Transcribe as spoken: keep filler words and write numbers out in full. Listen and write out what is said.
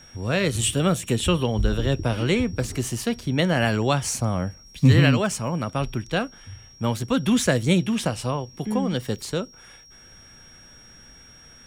Oui, justement, c'est quelque chose dont on devrait parler parce que c'est ça qui mène à la loi cent un. Puis mm-hmm. la loi cent un, on en parle tout le temps, mais on ne sait pas d'où ça vient et d'où ça sort. Pourquoi mm. on a fait ça?